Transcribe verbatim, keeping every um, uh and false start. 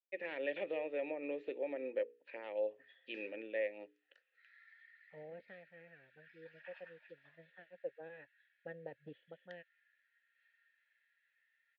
ไม่ทานเลยครับ ท้องแซลมอน รู้สึกว่ามันแบบคาว กลิ่นมันแรง อ๋อ ใช่ ๆ ค่ะ บางทีมันก็จะมีกลิ่นนิดหนึ่ง ถ้าเกิดว่ามันแบบดิบมาก ๆ